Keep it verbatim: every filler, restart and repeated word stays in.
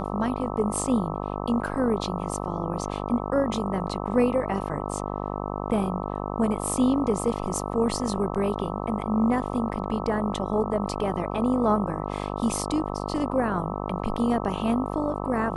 might have been seen encouraging his followers and urging them to greater efforts. Then, when it seemed as if his forces were breaking and that nothing could be done to hold them together any longer, he stooped to the ground and, picking up a handful of gravel,